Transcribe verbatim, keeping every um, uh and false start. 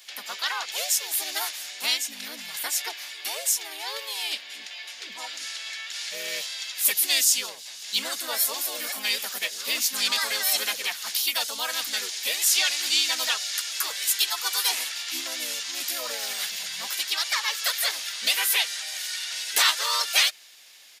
心を天使にするの。天使のように優しく、天使のように。えー、説明しよう。妹は想像力が豊かで、天使のイメトレをするだけで吐き気が止まらなくなる天使アレルギーなのだ。これ式のことで今に見ておれ。目的はただ一つ。目指せ打倒天